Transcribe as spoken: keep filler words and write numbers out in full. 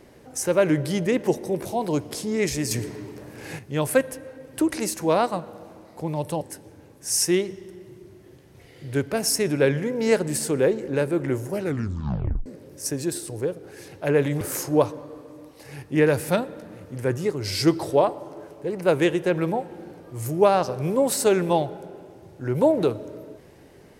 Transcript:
ça va le guider pour comprendre qui est Jésus. Et en fait, toute l'histoire qu'on entend, c'est de passer de la lumière du soleil, l'aveugle voit la lumière, ses yeux se sont ouverts, à la lumière foi. Et à la fin, il va dire « je crois », il va véritablement voir non seulement le monde,